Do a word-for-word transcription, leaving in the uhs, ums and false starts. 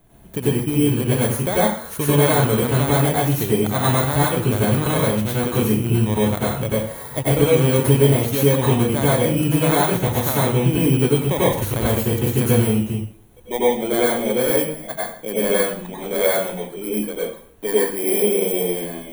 Kediri dell'università suoneranno le campane a discesa a marcare così una Venezia così importante. È vero che Venezia, come l'Italia in generale, sta passando un periodo di pochi solari festeggiamenti. Non vedranno lei, e vedranno molto ricco, perché